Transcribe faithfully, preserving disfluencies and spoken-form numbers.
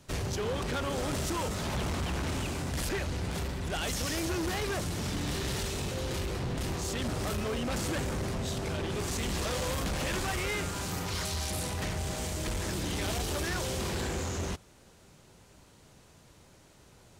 浄化の音調せよライトニングウェーブ審判の戒め光の審判を受けるがいい悔い改めよ